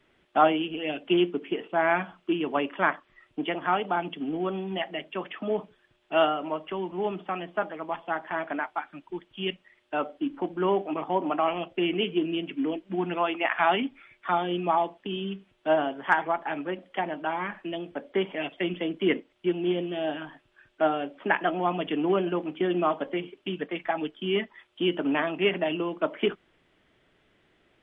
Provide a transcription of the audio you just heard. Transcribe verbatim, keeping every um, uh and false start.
ដោយគេពិភាក្សាពីអ្វីខ្លះអញ្ចឹងហើយបានចំនួនអ្នកដែលចុះឈ្មោះមកចូលរួមសន្និសីទរបស់សាខាគណៈបកសង្គ្រោះជាតិពិភពលោករហូតមកដល់ពេលនេះយើងមានចំនួនបួនរយនាក់ហើយហើយមកពីសហរដ្ឋអាមេរិកកាណាដានិងប្រទេសផ្សេងផ្សេងទៀតយើងមានថ្នាក់ដឹកនាំមួយចំនួនលោកអញ្ជើញមកប្រទេសពីប្រទេសកម្ពុជាជាតំណាងរាស្ត្រដែលលោកក៏ភៀស